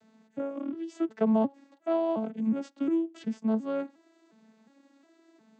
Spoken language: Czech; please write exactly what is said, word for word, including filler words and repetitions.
výsledkama a investorů při snaze